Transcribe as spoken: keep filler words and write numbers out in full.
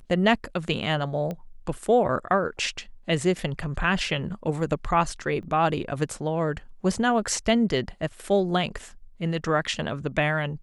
The neck of the animal before arched, as if in compassion over the prostrate body of its lord, was now extended at full length in the direction of the baron.